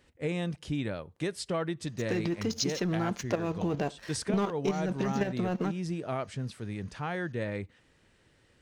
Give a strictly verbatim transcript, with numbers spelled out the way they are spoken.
and keto. Get started today and get after your goals. Discover a wide variety of easy options for the entire day.